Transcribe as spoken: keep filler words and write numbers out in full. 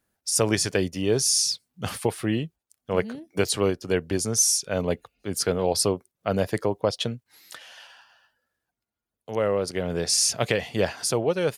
solicit ideas for free. Like mm-hmm. that's related to their business, and like it's kind of also an ethical question. Where was I going with this? Okay, yeah. So what are